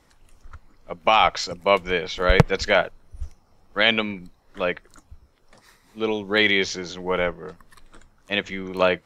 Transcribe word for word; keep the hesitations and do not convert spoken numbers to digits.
a box above this, right? That's got random like little radiuses and whatever. And if you like